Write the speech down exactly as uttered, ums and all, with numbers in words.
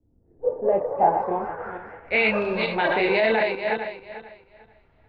la expansión en materia de la